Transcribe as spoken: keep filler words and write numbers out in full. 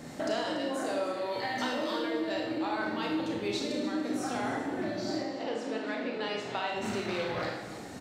Done, and so I'm honored that our, my contribution to MarketStar has been recognized by the Stevie Award.